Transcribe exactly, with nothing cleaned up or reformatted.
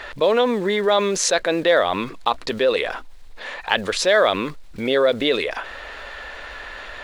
Bonum rerum secundarum optabilia, adversarum mirabilia.